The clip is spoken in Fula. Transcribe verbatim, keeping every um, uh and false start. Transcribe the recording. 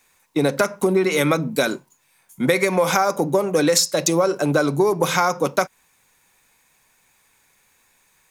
ina takkodiri e maggal mbege mo haa ko gonɗo lestatiwal ngal goo bo haa ko tak